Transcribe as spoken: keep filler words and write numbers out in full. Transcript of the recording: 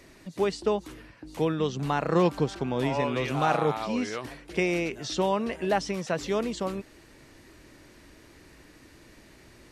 Puesto con los marrocos, como dicen, obvio, los marroquíes, obvio. Que son la sensación y son